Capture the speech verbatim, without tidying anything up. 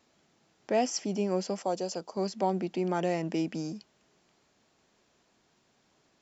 breastfeeding also forges a close bond between mother and baby